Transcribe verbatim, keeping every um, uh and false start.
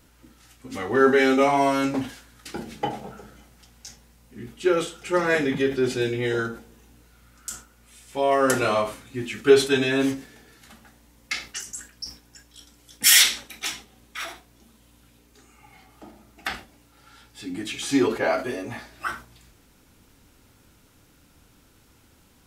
Put my wear band on. You're just trying to get this in here far enough. Get your piston in. So you get your seal cap in.